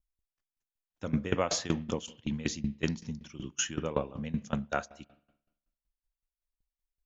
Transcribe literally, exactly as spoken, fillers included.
També va ser un dels primers intents d'introducció de l'element fantàstic.